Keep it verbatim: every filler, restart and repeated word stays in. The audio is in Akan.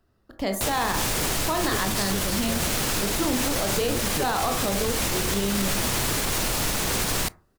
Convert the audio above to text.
kɛse a hɔ na Asantehen Otumfo Osei Tutu a ɔtɔ do ebien no.